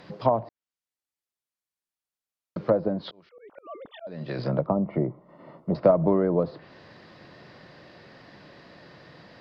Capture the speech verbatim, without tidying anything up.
part of the present socio-economic challenges in the country. Mister Abure was